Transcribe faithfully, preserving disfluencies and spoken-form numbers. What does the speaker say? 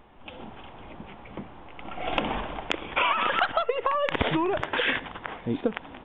Ja, stora! Eita.